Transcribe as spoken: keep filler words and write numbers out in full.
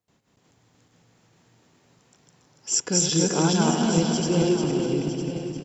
Скажи, Аня, я тебя люблю.